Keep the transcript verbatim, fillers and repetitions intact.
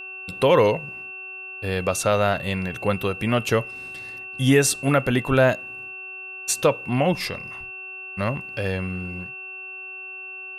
Toro, eh, basada en el cuento de Pinocho, y es una película stop motion, ¿no? Eh,